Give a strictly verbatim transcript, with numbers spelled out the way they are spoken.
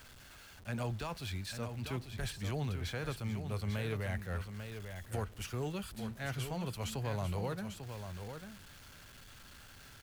En ook dat is iets en dat natuurlijk dat best bijzonder is. Hè? Dat, een, dat een medewerker, dat een medewerker wordt beschuldigd wordt ergens van. Dat was toch wel aan de orde.